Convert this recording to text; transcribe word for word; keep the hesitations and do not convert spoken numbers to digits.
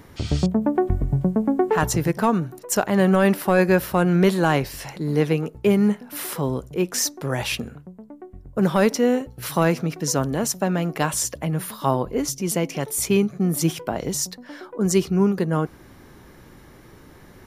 Herzlich willkommen zu einer neuen Folge von Midlife Living in Full Expression. Und heute freue ich mich besonders, weil mein Gast eine Frau ist, die seit Jahrzehnten sichtbar ist und sich nun genau